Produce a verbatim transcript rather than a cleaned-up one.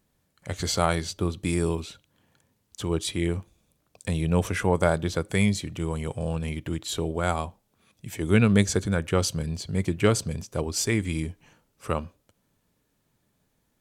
exercise those bills towards you, and you know for sure that these are things you do on your own and you do it so well, if you're going to make certain adjustments, make adjustments that will save you from